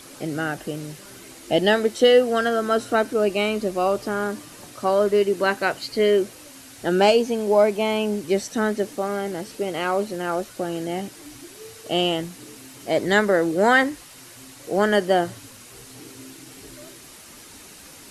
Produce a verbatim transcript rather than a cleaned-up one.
in my opinion. At number two, one of the most popular games of all time, Call of Duty Black Ops two. Amazing war game, just tons of fun. I spent hours and hours playing that. And at number one, one of the